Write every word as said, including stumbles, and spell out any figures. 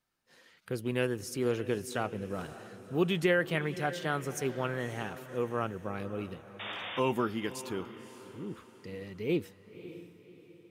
because we know that the Steelers are good at stopping the run. We'll do Derrick Henry touchdowns. Let's say one and a half. Over, under, Brian. What do you think? Over, he gets two. Ooh, D- Dave.